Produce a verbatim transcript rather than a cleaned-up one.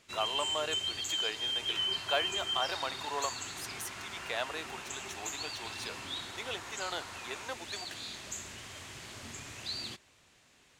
കള്ളന്മാരെ പിടിച്ചു കഴിഞ്ഞിരുന്നെങ്കിൽ കഴിഞ്ഞ അരമണിക്കൂറോളം സി സി ടി വി ക്യാമറയെ കുറിച്ചുള്ള ചോദ്യങ്ങൾ ചോദിച്ച് നിങ്ങൾ എന്തിനാണ് എന്നെ ബുദ്ധിമുട്ടി?